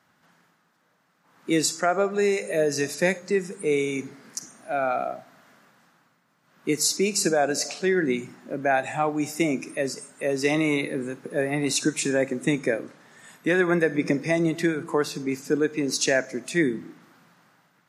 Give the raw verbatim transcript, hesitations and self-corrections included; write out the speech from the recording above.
is probably as effective a, uh, it speaks about as clearly about how we think as as any of the uh, any scripture that I can think of. The other one that would be companion to, of course, would be Philippians chapter two.